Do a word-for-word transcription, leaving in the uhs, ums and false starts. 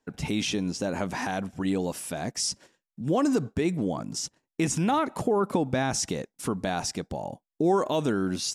adaptations that have had real effects. One of the big ones is not Kuroko Basket for basketball or others